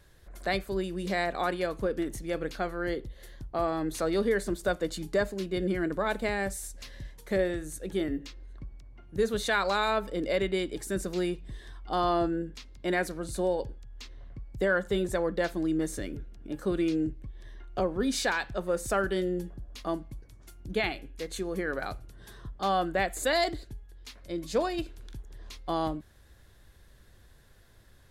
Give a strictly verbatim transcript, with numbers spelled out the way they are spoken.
Thankfully, we had audio equipment to be able to cover it. Um, so you'll hear some stuff that you definitely didn't hear in the broadcast. Because, again, this was shot live and edited extensively. Um, and as a result, there are things that were definitely missing, including a reshot of a certain um, gang that you will hear about. Um, that said, enjoy. Um,